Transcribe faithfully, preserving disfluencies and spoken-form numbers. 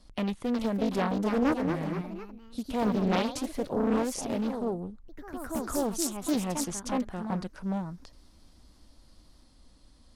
Anything can be done with another man. He can be made to fit almost any hole, because he has his temper under command.